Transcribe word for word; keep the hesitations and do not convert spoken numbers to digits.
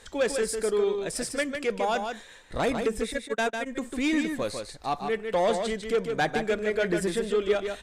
इसको एसेस करो, असेसमेंट के बाद right decision would have been to field first. आपने टॉस जीत के बैटिंग करने का डिसीजन जो लिया